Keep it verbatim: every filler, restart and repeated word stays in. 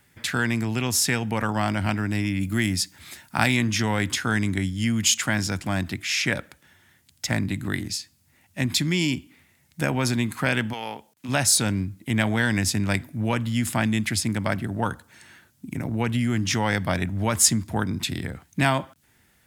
turning a little sailboat around one hundred eighty degrees. I enjoy turning a huge transatlantic ship ten degrees. And to me, that was an incredible lesson in awareness in like, what do you find interesting about your work? You know, what do you enjoy about it? What's important to you? Now,